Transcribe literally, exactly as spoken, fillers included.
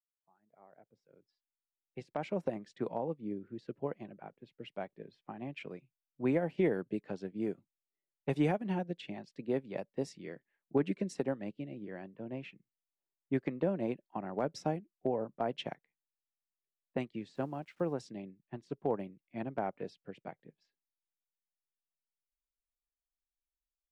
find our episodes. A special thanks to all of you who support Anabaptist Perspectives financially. We are here because of you. If you haven't had the chance to give yet this year, would you consider making a year-end donation? You can donate on our website or by check. Thank you so much for listening and supporting Anabaptist Perspectives.